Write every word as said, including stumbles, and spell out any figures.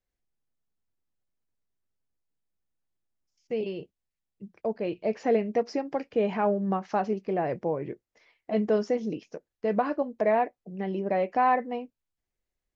Sí, ok, excelente opción porque es aún más fácil que la de pollo. Entonces, listo. Te vas a comprar una libra de carne,